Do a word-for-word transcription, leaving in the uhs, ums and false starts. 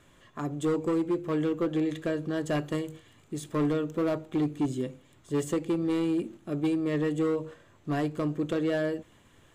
आप जो कोई भी फोल्डर को डिलीट करना चाहते हैं इस फोल्डर पर आप क्लिक कीजिए। जैसे कि मैं अभी मेरे जो माई कंप्यूटर या